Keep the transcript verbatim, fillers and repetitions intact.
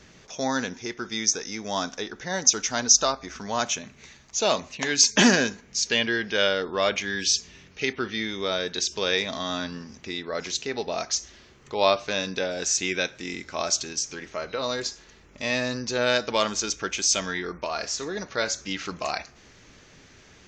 porn and pay-per-views that you want that your parents are trying to stop you from watching. So here's standard uh, Rogers pay-per-view uh, display on the Rogers cable box. Go off and uh, see that the cost is thirty-five dollars, and uh, at the bottom it says purchase, summary, or buy. So we're going to press B for buy.